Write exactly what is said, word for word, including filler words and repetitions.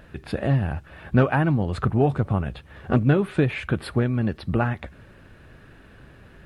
its air. No animals could walk upon it, and no fish could swim in its black